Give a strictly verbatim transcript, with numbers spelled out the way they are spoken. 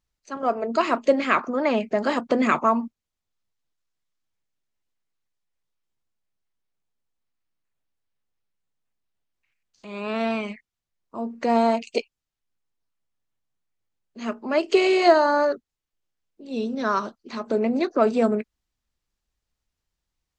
Xong rồi mình có học tin học nữa nè, bạn có học tin học không? À, ok. Chị- Học mấy cái ờ, gì nhờ? Học từ năm nhất rồi giờ mình